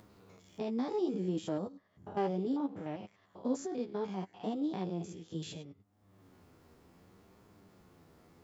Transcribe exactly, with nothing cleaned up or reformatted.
Another individual, by the name of Bragg, also did not have any identification.